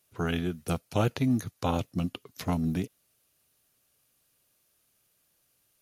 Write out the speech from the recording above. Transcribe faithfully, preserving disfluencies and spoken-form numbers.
operated the fighting compartment from the